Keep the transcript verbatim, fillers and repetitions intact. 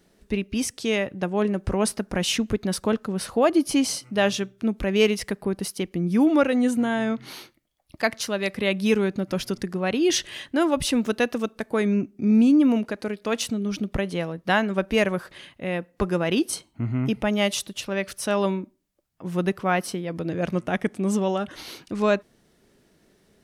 В переписке довольно просто прощупать, насколько вы сходитесь, даже, ну, проверить какую-то степень юмора, не знаю, как человек реагирует на то, что ты говоришь. Ну, в общем, вот это вот такой минимум, который точно нужно проделать, да. Ну, во-первых, э, поговорить uh-huh. и понять, что человек в целом в адеквате, я бы, наверное, так это назвала, вот.